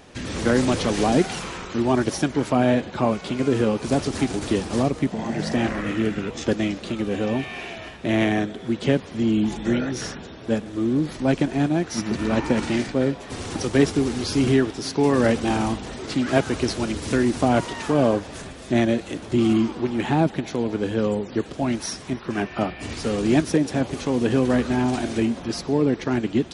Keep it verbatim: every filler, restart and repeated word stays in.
very much alike. We wanted to simplify it, call it King of the Hill, because that's what people get. A lot of people understand when they hear the, the name King of the Hill. And we kept the rings that move like an Annex, because mm-hmm. we like that gameplay. And so basically what you see here with the score right now, Team Epic is winning thirty-five to twelve. And it, it, the when you have control over the hill, your points increment up. So the N-Saints have control of the hill right now, and the, the score they're trying to get to